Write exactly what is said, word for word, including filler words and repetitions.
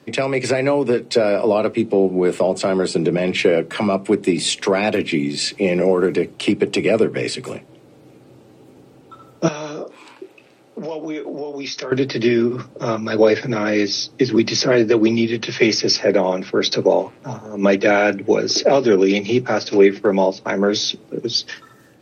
You tell me, because I know that uh, a lot of people with Alzheimer's and dementia come up with these strategies in order to keep it together, basically. Uh, what we what we started to do, uh, my wife and I, is is we decided that we needed to face this head on. First of all, uh, my dad was elderly and he passed away from Alzheimer's. It was